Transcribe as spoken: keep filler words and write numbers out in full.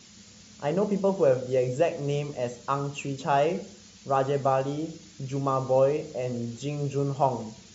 I know people who have the exact name as Ang Chwee Chai Rajabali Jumabhoy and Jing Jun Hong